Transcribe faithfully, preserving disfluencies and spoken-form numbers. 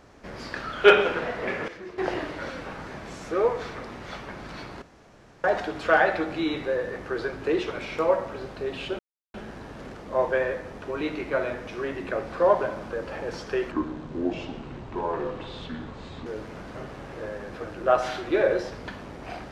So, I like to try to give a presentation, a short presentation of a political and juridical problem that has taken most of the time since uh, uh, for the last two years.